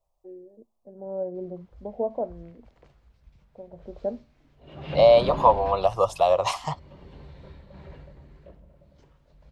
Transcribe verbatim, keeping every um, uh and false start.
el, el modo de building. ¿Vos jugás con, con construcción? Eh, yo juego con las dos, la verdad.